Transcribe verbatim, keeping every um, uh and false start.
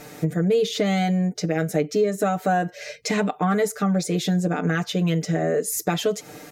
information, to bounce ideas off of, to have honest conversations about matching into specialty.